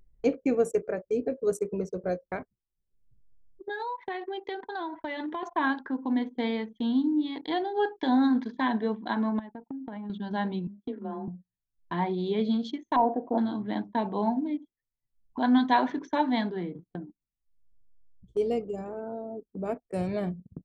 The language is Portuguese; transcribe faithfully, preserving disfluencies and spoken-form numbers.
Tempo que você pratica, que você começou a praticar? Não faz muito tempo não, foi ano passado que eu comecei, assim, e eu não vou tanto, sabe, eu a meu mais acompanho os meus amigos que vão. Aí a gente salta quando o vento tá bom, mas quando não tá eu fico só vendo eles também. Que legal, que bacana.